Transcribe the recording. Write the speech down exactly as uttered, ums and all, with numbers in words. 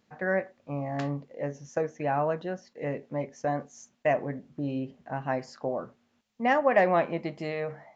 accurate, and as a sociologist, it makes sense that would be a high score. Now what I want you to do